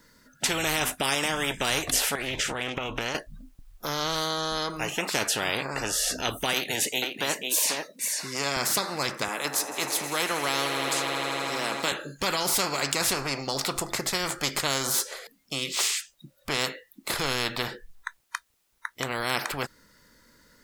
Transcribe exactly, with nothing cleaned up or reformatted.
Two and a half binary bytes for each rainbow bit. Um, I think that's right, because a byte is eight bits. Eight bits. Yeah, something like that. It's it's right around. Yeah, but but also I guess it would be multiplicative because each bit could interact with